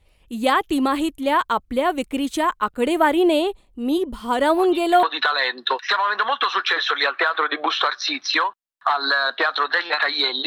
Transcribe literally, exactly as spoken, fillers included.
या तिमाहीतल्या आपल्या विक्रीच्या आकडेवारीने मी भारावून गेलो. di talento. Stiamo avendo molto successo lì al teatro di Busto Arsizio, al teatro degli Caielli.